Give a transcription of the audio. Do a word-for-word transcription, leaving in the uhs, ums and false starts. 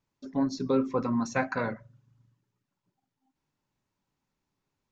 responsible for the massacre.